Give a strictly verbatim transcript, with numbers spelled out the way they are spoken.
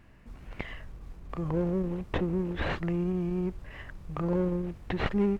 Go to sleep, go to sleep.